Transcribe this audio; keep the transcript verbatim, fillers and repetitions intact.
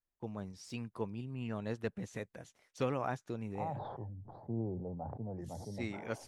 como en cinco mil millones de pesetas. Solo hazte una idea. Ah, su- sí, lo imagino, lo imagino. Sí, o